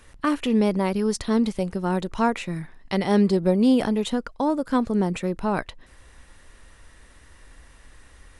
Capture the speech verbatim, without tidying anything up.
After midnight, it was time to think of our departure, and M. de Bernis undertook all the complimentary part.